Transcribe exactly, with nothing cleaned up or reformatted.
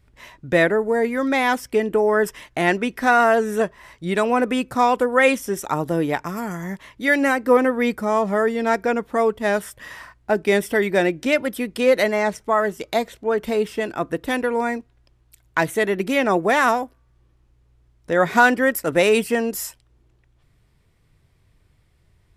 Better wear your mask indoors, and because you don't want to be called a racist, although you are, you're not going to recall her, you're not going to protest against her, you're going to get what you get. And as far as the exploitation of the Tenderloin, I said it again, oh well, there are hundreds of Asians